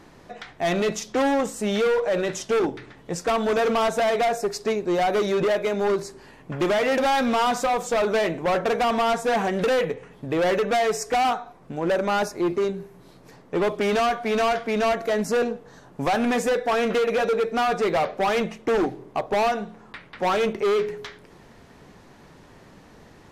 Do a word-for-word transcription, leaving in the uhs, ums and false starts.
N H two सी O N H two, इसका molar mass आएगा sixty, तो ये आ गए यूरिया के moles, divided by mass of solvent, water का मास है हंड्रेड डिवाइडेड बाय इसका मोलर मास एटीन। देखो P not P not P not cancel, one में से पॉइंट एट गया तो कितना बचेगा point two upon point eight,